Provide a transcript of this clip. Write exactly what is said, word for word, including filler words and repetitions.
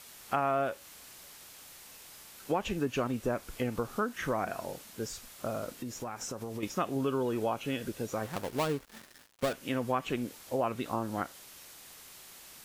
uh, watching the Johnny Depp Amber Heard trial this uh, these last several weeks, not literally watching it because I have a life, but, you know, watching a lot of the online